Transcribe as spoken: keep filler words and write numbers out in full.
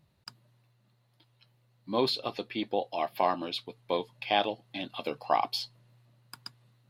Most of the people are farmers with both cattle and other crops.